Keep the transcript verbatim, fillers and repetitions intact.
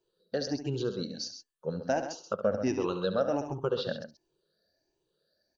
És de quinze dies, comptats a partir de l'endemà de la compareixença.